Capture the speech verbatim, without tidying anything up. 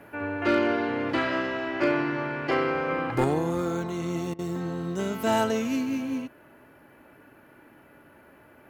Born in the valley,